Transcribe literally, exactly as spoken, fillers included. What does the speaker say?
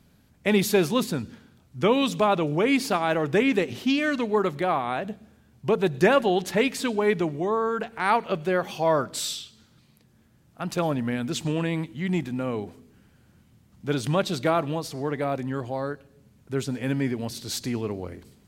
And he says, listen, those by the wayside are they that hear the word of God, but the devil takes away the word out of their hearts. I'm telling you, man, this morning you need to know that as much as God wants the word of God in your heart, there's an enemy that wants to steal it away.